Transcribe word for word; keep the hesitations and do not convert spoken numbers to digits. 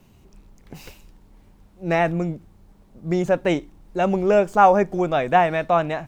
แนนมึงมีสติแล้วมึงเลิกเศร้าให้กูหน่อยได้ไหมตอนเนี้ย